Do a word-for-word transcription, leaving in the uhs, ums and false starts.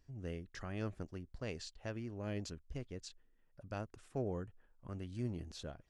They triumphantly placed heavy lines of pickets about the ford on the Union side.